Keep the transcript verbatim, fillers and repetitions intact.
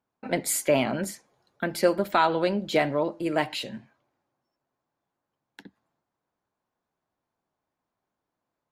appointment stands until the following general election.